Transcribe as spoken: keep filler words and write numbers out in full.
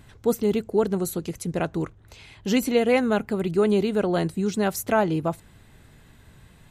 после рекордно высоких температур. Жители Ренмарка в регионе Риверленд в Южной Австралии во